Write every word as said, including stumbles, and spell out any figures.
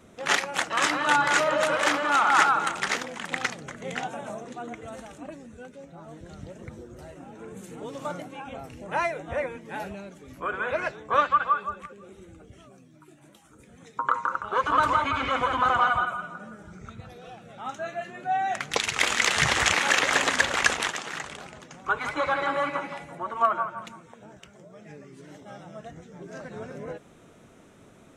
Magistri akan yang